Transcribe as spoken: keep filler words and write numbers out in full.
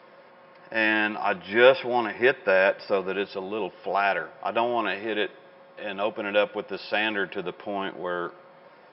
And I just want to hit that so that it's a little flatter. I don't want to hit it and open it up with the sander to the point where